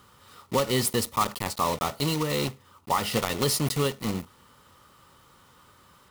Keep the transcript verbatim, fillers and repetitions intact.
What is this podcast all about anyway? Why should I listen to it? And